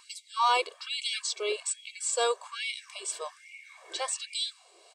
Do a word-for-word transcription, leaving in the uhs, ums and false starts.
These wide, tree-lined streets make it so quiet and peaceful. Chester Gunn.